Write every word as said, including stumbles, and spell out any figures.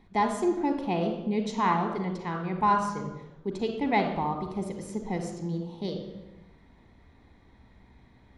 Thus, in croquet, no child in a town near Boston would take the red ball because it was supposed to mean hate.